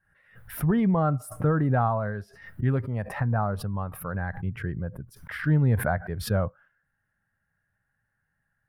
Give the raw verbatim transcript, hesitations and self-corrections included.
Three months, thirty dollars. You're looking at ten dollars a month for an acne treatment that's extremely effective. So